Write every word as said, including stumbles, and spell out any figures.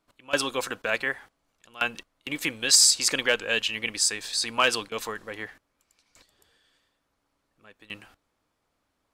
you might as well go for the back air and land. And if you miss, he's gonna grab the edge and you're gonna be safe. So you might as well go for it right here, in my opinion.